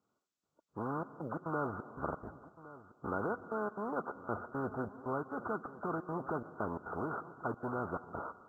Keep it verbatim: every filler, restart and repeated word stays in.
Год назад. Наверное, нет на свете человека, который никогда не слышал о динозаврах.